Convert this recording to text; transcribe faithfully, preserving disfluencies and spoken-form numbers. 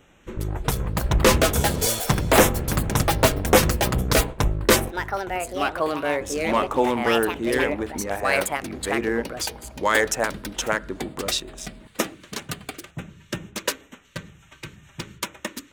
Mark Kohlenberg here. Mark Kohlenberg here, and with me I have Invader Wiretap Retractable Brushes.